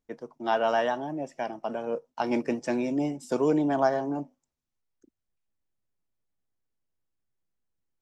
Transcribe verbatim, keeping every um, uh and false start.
Itu nggak ada layangan ya sekarang. Padahal angin kenceng ini seru nih main layangan.